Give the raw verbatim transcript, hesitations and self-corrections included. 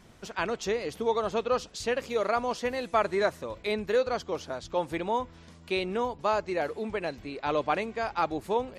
Anoche estuvo con nosotros Sergio Ramos en el partidazo. Entre otras cosas, confirmó que no va a tirar un penalti a Loparenka, a Buffon